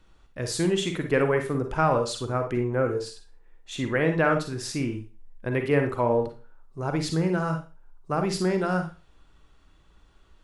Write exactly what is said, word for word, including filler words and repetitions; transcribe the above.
As soon as she could get away from the palace without being noticed, she ran down to the sea and again called, "Labismena, Labismena."